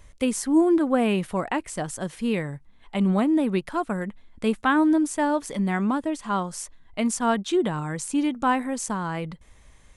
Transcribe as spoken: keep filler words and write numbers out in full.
They swooned away for excess of fear, and when they recovered, they found themselves in their mother's house and saw Judar seated by her side.